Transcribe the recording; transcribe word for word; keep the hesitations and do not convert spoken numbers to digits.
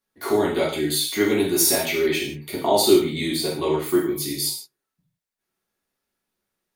Core inductors driven into saturation can also be used at lower frequencies.